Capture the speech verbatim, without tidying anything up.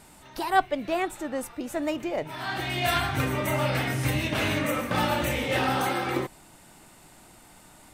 Get up and dance to this piece, and they did.